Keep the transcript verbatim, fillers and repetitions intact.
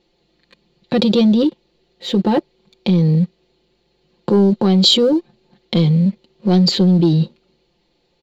Patty D and D, Subat, and Go Guanshu, and Wan Sun Bi.